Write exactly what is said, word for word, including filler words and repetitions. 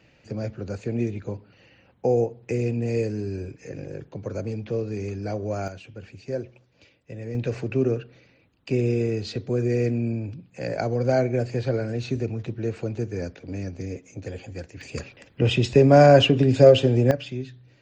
sistema de explotación hídrico o en el, en el comportamiento del agua superficial, en eventos futuros que se pueden eh, abordar gracias al análisis de múltiples fuentes de datos mediante inteligencia artificial. Los sistemas utilizados en Dynapsis